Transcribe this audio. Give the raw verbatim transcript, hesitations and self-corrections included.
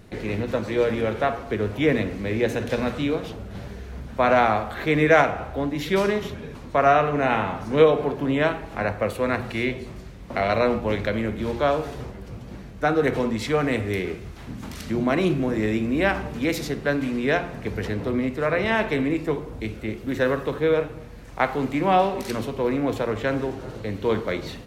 Quienes no están privados de libertad, pero tienen medidas alternativas, para generar condiciones para darle una nueva oportunidad a las personas que agarraron por el camino equivocado, dándoles condiciones de, de humanismo y de dignidad, y ese es el plan de dignidad que presentó el ministro Larrañaga, que el ministro este, Luis Alberto Heber ha continuado y que nosotros venimos desarrollando en todo el país.